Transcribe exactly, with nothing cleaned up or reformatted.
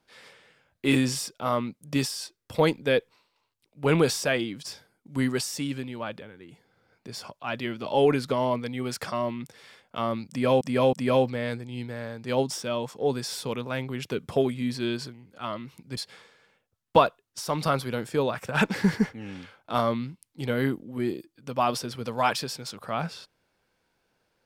is um, this point that when we're saved, we receive a new identity. This idea of the old is gone, the new has come, um, the old, the old, the old man, the new man, the old self, all this sort of language that Paul uses, and um, this. But sometimes we don't feel like that. mm. um, you know, we, the Bible says we're the righteousness of Christ.